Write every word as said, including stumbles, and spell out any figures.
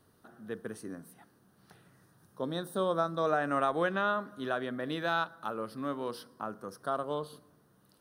de Presidencia. Comienzo dando la enhorabuena y la bienvenida a los nuevos altos cargos